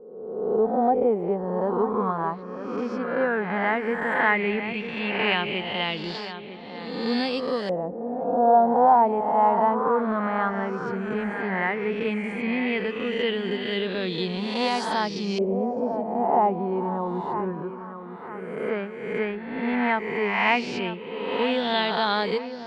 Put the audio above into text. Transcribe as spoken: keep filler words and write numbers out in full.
Magazini, logolar, çeşitli örneler ve tasarlayıp diktiği kıyafetlerdir. Buna ek olarak kullandığı aletlerden korunamayanlar için temsiller ve kendisinin ya da kurtarıldıkları bölgenin diğer sakinlerinin çeşitli sergilerini oluşturdu. Ve Z'nin yaptığı her şey o yıllarda adet